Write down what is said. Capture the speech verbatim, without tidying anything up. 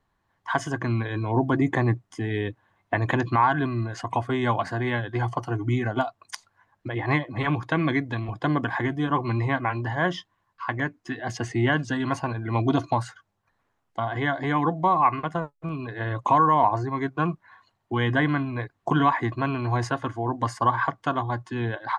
تحسسك ان ان اوروبا دي كانت آه، يعني كانت معالم ثقافيه واثريه ليها فتره كبيره. لا، يعني هي هي مهتمه جدا، مهتمه بالحاجات دي، رغم ان هي ما عندهاش حاجات اساسيات زي مثلا اللي موجوده في مصر. فهي هي اوروبا عامه آه، قاره عظيمه جدا، ودايما كل واحد يتمنى ان هو يسافر في اوروبا الصراحه، حتى لو هت